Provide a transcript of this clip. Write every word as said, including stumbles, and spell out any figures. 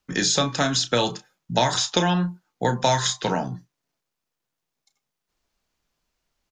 is sometimes spelled Bachstrom or Bachstrom.